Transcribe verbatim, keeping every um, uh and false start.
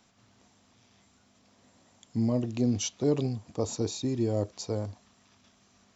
моргенштерн пососи реакция